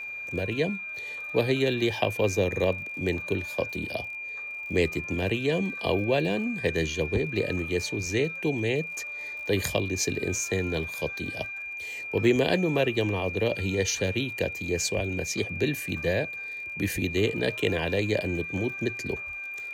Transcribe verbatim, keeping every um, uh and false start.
مريم، وهي اللي حفظ الرب من كل خطيئة. ماتت مريم أولا، هذا الجواب، لأنه يسوع ذاته مات تيخلص الإنسان من الخطيئة. وبما أن مريم العذراء هي شريكة يسوع المسيح بالفداء، بفدائنا كان علي أن تموت مثله.